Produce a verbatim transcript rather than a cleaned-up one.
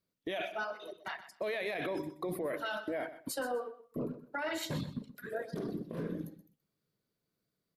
Yeah. About the impact. Oh, yeah, yeah, go go for it. Um, yeah. So, Raj,